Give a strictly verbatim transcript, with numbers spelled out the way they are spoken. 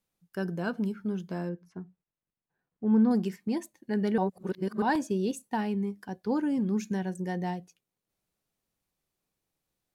когда в них нуждаются. У многих мест на далеком Азии есть тайны, которые нужно разгадать.